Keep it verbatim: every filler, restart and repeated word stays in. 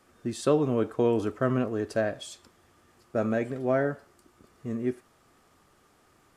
These solenoid coils are permanently attached by magnet wire, and if